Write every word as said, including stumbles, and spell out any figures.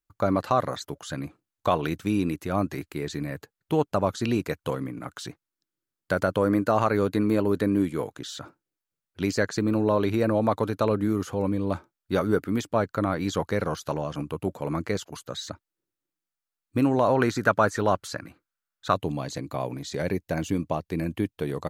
rakkaimmat harrastukseni, kalliit viinit ja antiikkiesineet, tuottavaksi liiketoiminnaksi. Tätä toimintaa harjoitin mieluiten New Yorkissa. Lisäksi minulla oli hieno omakotitalo Djursholmilla ja yöpymispaikkana iso kerrostaloasunto Tukholman keskustassa. Minulla oli sitä paitsi lapseni, satumaisen kaunis ja erittäin sympaattinen tyttö, joka